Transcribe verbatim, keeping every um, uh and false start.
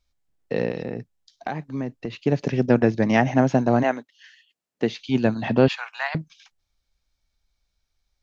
آه، اجمد تشكيله في تاريخ الدوري الاسباني. يعني احنا مثلا لو هنعمل تشكيله من حداشر لاعب